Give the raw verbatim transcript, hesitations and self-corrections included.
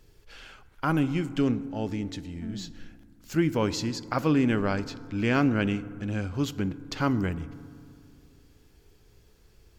Anna, you've done all the interviews. Mm. Three voices, Evelina Wright, Leanne Rennie and her husband, Tam Rennie.